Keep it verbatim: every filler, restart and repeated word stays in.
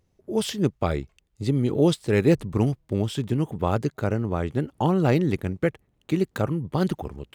اوسُے نہٕ پے ز مےٚ اوس ترٛےٚ ریتھ برٛونٛہہ پونٛسہٕ دنک وعدٕ کرن واجنین آن لاین لنکن پیٹھ کلک کرن بنٛد کوٚرمت۔